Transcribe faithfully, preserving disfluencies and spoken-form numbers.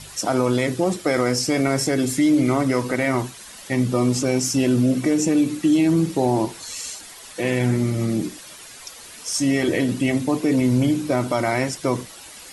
a lo lejos, pero ese no es el fin, ¿no? Yo creo. Entonces, si el buque es el tiempo, eh, si el, el tiempo te limita para esto,